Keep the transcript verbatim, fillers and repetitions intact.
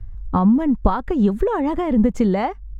அம்மன் பாக்க எவ்ளோ அழகா இருந்துச்சுல்ல?